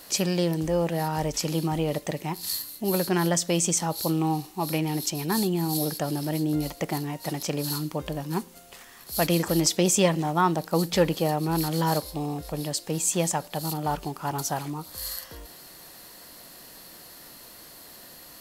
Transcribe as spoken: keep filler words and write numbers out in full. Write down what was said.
Chilli வந்து ஒரு ஆறு சில்லி மாதிரி எடுத்துருக்கேன். உங்களுக்கு நல்லா ஸ்பைசி சாப்பிட்ணும் அப்படின்னு நினச்சிங்கன்னா நீங்கள் உங்களுக்கு தகுந்த மாதிரி நீங்கள் எடுத்துக்கோங்க, எத்தனை சில்லி வேணாலும் போட்டுக்கோங்க. பட் இது கொஞ்சம் ஸ்பைஸியாக இருந்தால் தான் அந்த கவுச்சு அடிக்காமல் நல்லாயிருக்கும். கொஞ்சம் ஸ்பைஸியாக சாப்பிட்டா தான் நல்லாயிருக்கும் காரம் சாரமாக.